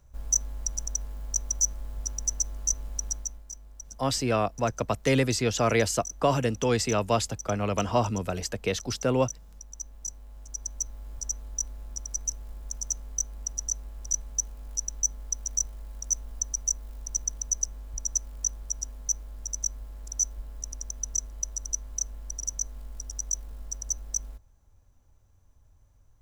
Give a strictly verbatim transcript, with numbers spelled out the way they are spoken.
asiaa vaikkapa televisiosarjassa kahden toisiaan vastakkain olevan hahmon välistä keskustelua,